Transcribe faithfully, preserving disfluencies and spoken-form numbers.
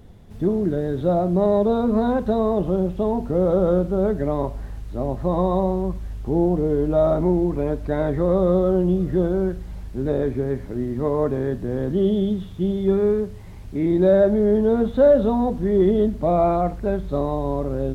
Tous les amants de vingt ans ne sont que de grands enfants. Pour eux l'amour n'est qu'un joli jeu, léger, frivole et délicieux. Il aime une saison puis il part sans raison.